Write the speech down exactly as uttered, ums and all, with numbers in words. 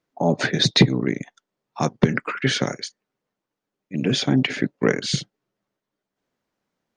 of his theory have been criticized in the scientific press.